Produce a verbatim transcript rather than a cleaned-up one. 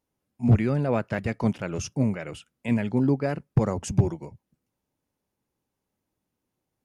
Murió en la batalla contra los húngaros, en algún lugar por Augsburgo.